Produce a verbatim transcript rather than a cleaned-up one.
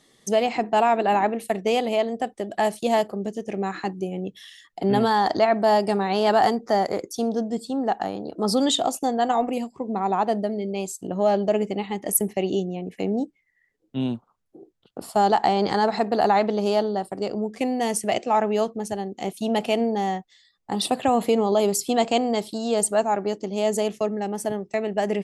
بالنسبة لي أحب ألعب الألعاب الفردية اللي هي اللي أنت بتبقى فيها كومبيتيتور مع حد يعني. مم. إنما لعبة جماعية بقى أنت تيم ضد تيم، لأ يعني ما أظنش أصلا إن أنا عمري هخرج مع العدد ده من الناس اللي هو لدرجة إن إحنا نتقسم فريقين، يعني فاهمني. مم. فلا يعني أنا بحب الألعاب اللي هي الفردية. ممكن سباقات العربيات مثلا في مكان، أنا مش فاكرة هو فين والله، بس في مكان فيه سباقات عربيات اللي هي زي الفورمولا مثلا، وبتعمل بقى